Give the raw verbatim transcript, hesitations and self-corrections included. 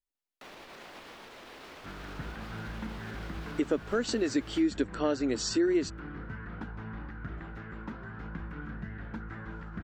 If a person is accused of causing a serious